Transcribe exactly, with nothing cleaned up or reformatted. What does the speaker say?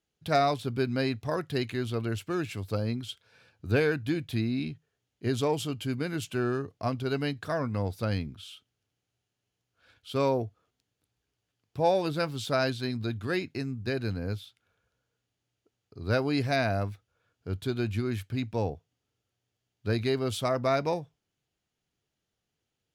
Gentiles have been made partakers of their spiritual things, their duty is also to minister unto them in carnal things. So, Paul is emphasizing the great indebtedness that we have to the Jewish people. They gave us our Bible.